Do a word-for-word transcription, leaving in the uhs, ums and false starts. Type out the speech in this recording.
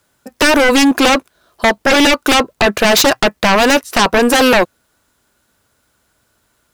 Calcutta rowing club हो पयलो club अठराशे अठ्ठावन त स्थापन जाल्लो।